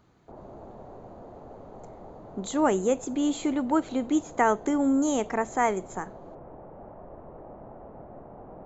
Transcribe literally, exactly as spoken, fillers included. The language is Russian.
джой я тебе еще любовь любить стал ты умнее красавица